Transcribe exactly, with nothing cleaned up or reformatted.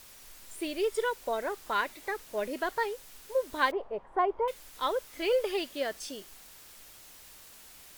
ସିରିଜ୍‌ର ପର ପାର୍ଟ୍‌ଟା ପଢ଼ିବା ପାଇଁ ମୁଁ ଭାରି ଏକ୍ସାଇଟେଡ୍ ଆଉ ଥ୍ରିଲ୍‌ଡ୍ ହେଇକି ଅଛି!